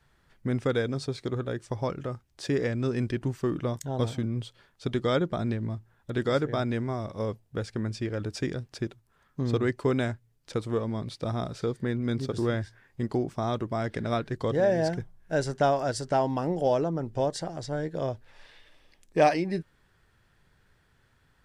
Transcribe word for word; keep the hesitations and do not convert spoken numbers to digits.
Men for det andet, så skal du heller ikke forholde dig til andet, end det du føler ja, og nej. synes. Så det gør det bare nemmere. Og det gør det bare nemmere at, hvad skal man sige, relatere til det. Mm. Så du ikke kun er tatovørmons, der har self-made, men så du er en god far, og du bare er generelt et godt ja, menneske. Ja, altså der, er, altså der er jo mange roller, man påtager sig, ikke? Og jeg har egentlig